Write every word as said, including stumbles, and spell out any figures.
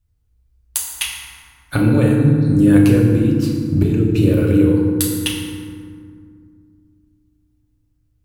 Angwen nyake abic bedo pyera aryo.